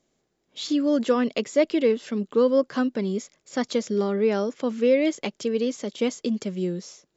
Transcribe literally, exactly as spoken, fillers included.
She will join executives from global companies such as L'Oreal for various activities such as interviews.